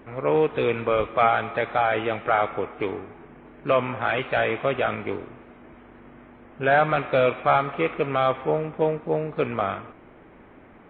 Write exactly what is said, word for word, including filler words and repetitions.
รู้ตื่นเบิกบานแต่กายยังปรากฏอยู่ลมหายใจก็ยังอยู่แล้วมันเกิดความคิดขึ้นมาฟุ้งฟุ้งฟุ้งขึ้นมา